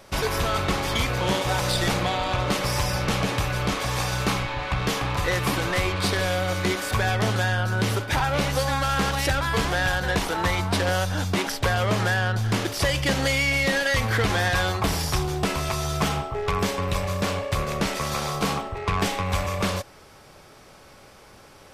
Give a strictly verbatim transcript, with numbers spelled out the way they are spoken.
It's not people that she mocks. It's the nature of the experiment. It's the patterns of my temperament. It's the nature of the experiment. It's taken me in increments.